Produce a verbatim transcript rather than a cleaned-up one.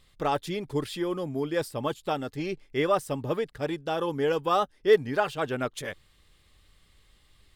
પ્રાચીન ખુરશીઓનું મૂલ્ય સમજતા નથી એવા સંભવિત ખરીદદારો મેળવવા એ નિરાશાજનક છે.